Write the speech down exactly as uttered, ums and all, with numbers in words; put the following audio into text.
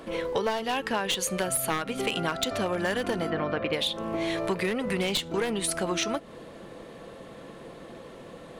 Olaylar karşısında sabit ve inatçı tavırlara da neden olabilir. Bugün Güneş-Uranüs kavuşumu